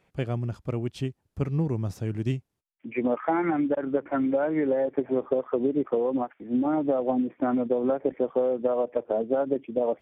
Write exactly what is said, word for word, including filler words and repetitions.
پیغامونه خبرول چې پر نورو مسایلو دي. جمعه خان همدر د کندهار ولایت څخه خبرې کوم. ما د افغانستان دولت څخه دغه تقاضا ده چې دغه